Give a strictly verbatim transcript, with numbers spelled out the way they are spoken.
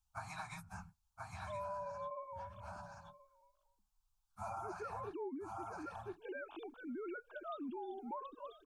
بهينة جدا، بهينة جدا.